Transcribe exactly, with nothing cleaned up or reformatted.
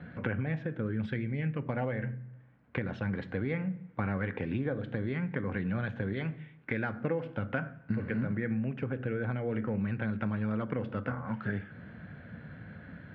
Tres meses te doy un seguimiento para ver que la sangre esté bien, para ver que el hígado esté bien, que los riñones estén bien, que la próstata, porque uh-huh. también muchos esteroides anabólicos aumentan el tamaño de la próstata. Ah, okay.